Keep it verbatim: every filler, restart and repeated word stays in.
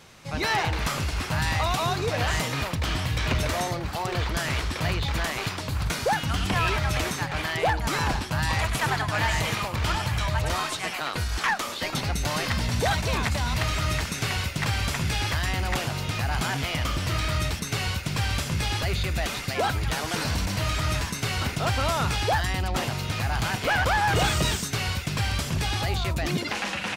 Yeah! Nine. Five. Oh, oh yeah! Nine. The rolling point is nine. Place nine. Eight. Nine. Five. Nine. Wants to come. Six to point. Nine a winner. Got a hot hand. Place your bets, ladies and gentlemen. Uh-huh. Nine a winner. Got a hot hand. Place your bets.